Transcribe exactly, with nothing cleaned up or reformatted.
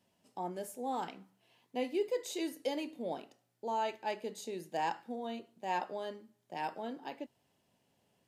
on this line. Now you could choose any point, like I could choose that point, that one, that one. I could